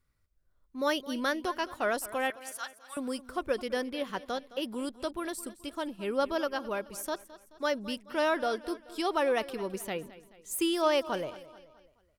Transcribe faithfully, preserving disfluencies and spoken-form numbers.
মই ইমান টকা খৰচ কৰাৰ পিছত মোৰ মুখ্য প্ৰতিদ্বন্দ্বীৰ হাতত এই গুৰুত্বপূৰ্ণ চুক্তিখন হেৰুৱাব লগা হোৱাৰ পিছত মই বিক্ৰয়ৰ দলটোক কিয় বাৰু ৰাখিব বিচাৰিম? চি ই অ' এ ক'লে।